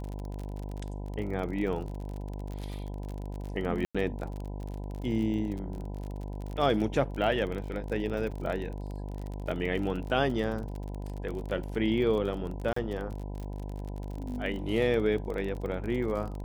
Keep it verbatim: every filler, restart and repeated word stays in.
en avión, en avioneta. Y no, hay muchas playas. Venezuela está llena de playas. También hay montañas. Si te gusta el frío, la montaña. Hay nieve por allá por arriba.